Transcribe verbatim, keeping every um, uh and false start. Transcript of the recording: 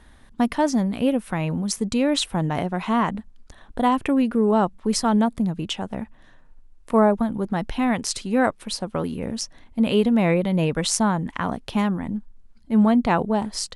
My cousin, Ada Frame, was the dearest friend I ever had, but after we grew up, we saw nothing of each other, for I went with my parents to Europe for several years, and Ada married a neighbor's son, Alec Cameron, and went out west.